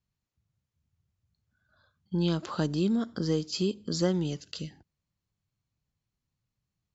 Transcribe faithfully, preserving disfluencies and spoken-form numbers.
необходимо зайти в заметки